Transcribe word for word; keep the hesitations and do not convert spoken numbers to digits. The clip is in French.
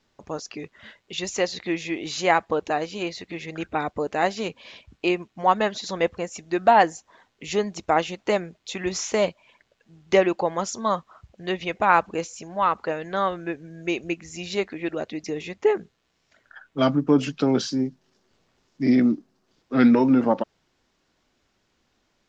parce que je sais ce que je- j'ai à partager et ce que je n'ai pas à partager. Et moi-même, ce sont mes principes de base. Je ne dis pas je t'aime, tu le sais dès le commencement. Ne viens pas après six mois, après un an, me- me- m'exiger que je dois te dire je t'aime. La plupart du temps aussi, et un homme ne va pas